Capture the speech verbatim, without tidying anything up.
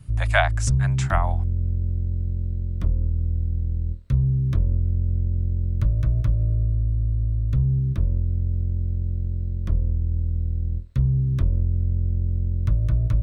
Pickaxe and trowel.